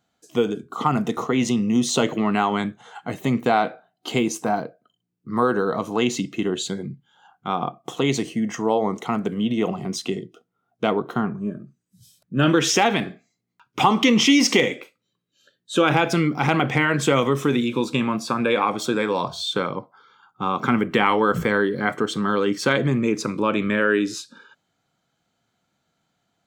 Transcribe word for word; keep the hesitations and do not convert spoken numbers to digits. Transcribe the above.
the, the kind of the crazy news cycle we're now in, I think that case, that murder of Laci Peterson, uh, plays a huge role in kind of the media landscape that we're currently in. Number seven, pumpkin cheesecake. So I had some, I had my parents over for the Eagles game on Sunday. Obviously they lost. So uh, kind of a dour affair after some early excitement, made some Bloody Marys.